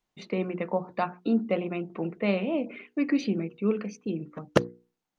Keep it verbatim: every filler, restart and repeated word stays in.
süsteemide kohta intellivent punkt ee või küsi meilt julgesti infot.